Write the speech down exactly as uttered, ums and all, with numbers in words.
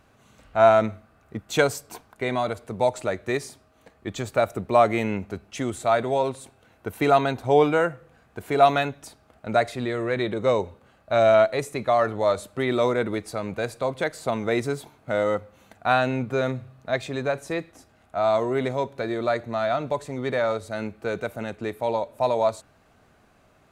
Um, it just came out of the box like this. You just have to plug in the two sidewalls, the filament holder, the filament, and actually you're ready to go. Uh, S D card was preloaded with some test objects, some vases, uh, and um, actually that's it. I uh, really hope that you liked my unboxing videos, and uh, definitely follow, follow us